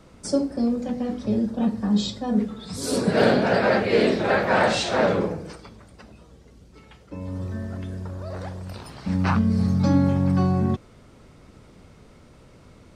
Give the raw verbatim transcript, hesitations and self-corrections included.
Sukanta Kakel Prakash Karu. Sukanta Kakel Prakash Karu.